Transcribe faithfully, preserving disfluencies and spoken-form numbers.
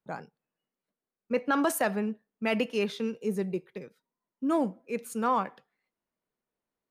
run. Myth number seven, medication is addictive. No, it's not.